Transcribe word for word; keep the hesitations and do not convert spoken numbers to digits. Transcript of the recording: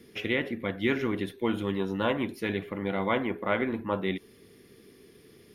поощрять и поддерживать использование знаний в целях формирования правильных моделей.